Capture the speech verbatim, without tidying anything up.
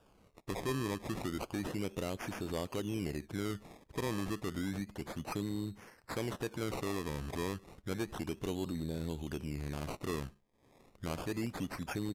V poslední lekci si vyzkoušíme práci se základními rytmy, které můžete využít ke cvičení k samostatné sólové hře nebo při doprovodu jiného hudebního nástroje. Následující cvičení